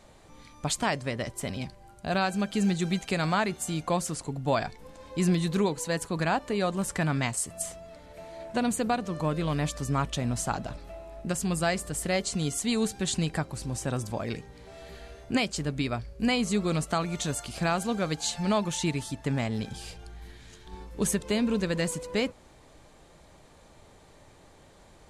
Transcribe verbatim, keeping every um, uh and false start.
Pa šta je dve decenije? Razmak između bitke na Marici i Kosovskog boja, između drugog svjetskog rata i odlaska na mesec. Da nam se bar dogodilo nešto značajno sada. Da smo zaista srećni i svi uspešni kako smo se razdvojili. Neće da biva, ne iz jugonostalgičarskih razloga, već mnogo širih i temeljnijih. U septembru devedeset pete